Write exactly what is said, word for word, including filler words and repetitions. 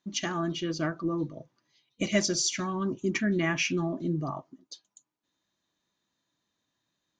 challenges are global. It has a strong international involvement.